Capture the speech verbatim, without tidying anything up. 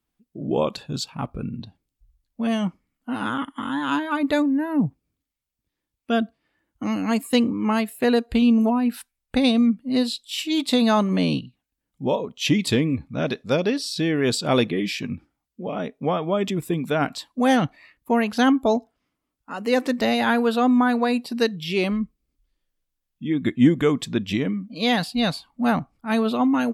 What has happened? Well, I, I, I don't know. But I think my Philippine wife, Pim, is cheating on me. Whoa, cheating? That that is serious allegation. Why, why, why do you think that? Well, for example, uh, the other day I was on my way to the gym. You go, you go to the gym? Yes, yes. Well, I was on my